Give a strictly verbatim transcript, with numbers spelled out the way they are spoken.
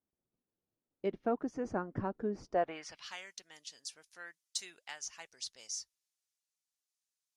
It focuses on Kaku's studies of higher dimensions referred to as hyperspace.